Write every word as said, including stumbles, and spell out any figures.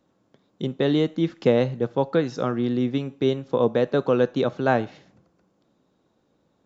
in palliative care the focus is on relieving pain for a better quality of life